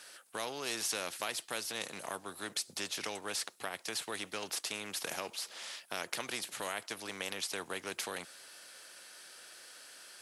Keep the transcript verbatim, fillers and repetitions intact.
Raul is uh, Vice President in Arbor Group's digital risk practice, where he builds teams that helps uh, companies proactively manage their regulatory